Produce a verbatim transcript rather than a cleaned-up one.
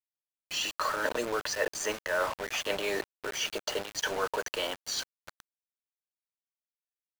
She currently works at Zynga, where she, continue, where she continues to work with games.